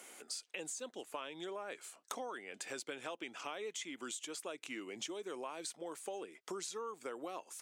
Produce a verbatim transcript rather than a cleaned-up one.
and simplifying your life. Corient has been helping high achievers just like you enjoy their lives more fully, preserve their wealth,